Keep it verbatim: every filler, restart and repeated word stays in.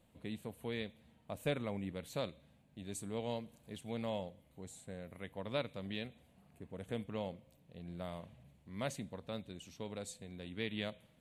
Lo que hizo fue hacerla universal y, desde luego, es bueno pues eh, recordar también que, por ejemplo, en la más importante de sus obras, en la Iberia,